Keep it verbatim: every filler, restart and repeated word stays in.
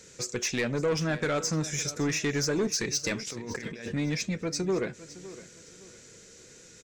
Члены должны опираться на существующие резолюции с тем, чтобы укреплять нынешние процедуры.